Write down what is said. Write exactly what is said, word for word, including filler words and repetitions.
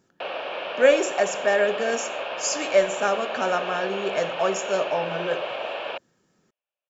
Braised asparagus, sweet and sour calamari and oyster omelette.